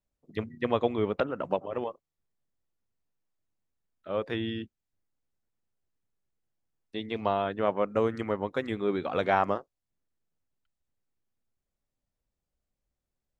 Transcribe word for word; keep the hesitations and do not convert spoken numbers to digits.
Nhưng nhưng mà con người vẫn tính là động vật mà đúng không? Ờ thì nhưng, nhưng mà nhưng mà vẫn đôi nhưng mà vẫn có nhiều người bị gọi là gà mà.